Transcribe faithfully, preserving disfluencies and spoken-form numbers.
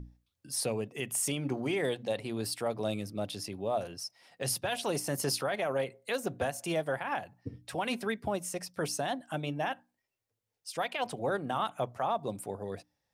So it, it seemed weird that he was struggling as much as he was, especially since his strikeout rate, it was the best he ever had. twenty-three point six percent. I mean, that strikeouts were not a problem for Horse.